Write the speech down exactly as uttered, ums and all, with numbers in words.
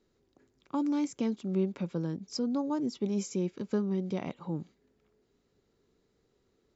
online scams remain prevalent so no one is really safe even when they're at home